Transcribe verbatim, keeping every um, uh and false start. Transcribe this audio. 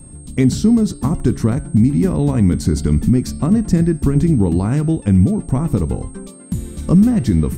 Ensuma's OptiTrack media alignment system makes unattended printing reliable and more profitable. Imagine the